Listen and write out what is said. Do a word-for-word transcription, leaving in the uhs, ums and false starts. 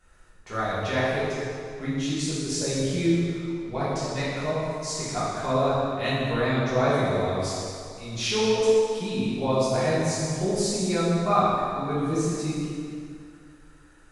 Drag jacket, rich use of the same hue, white neck cloth, stick-up collar, and brown driving gloves. In short, he was the handsome, wholesome young buck who had visited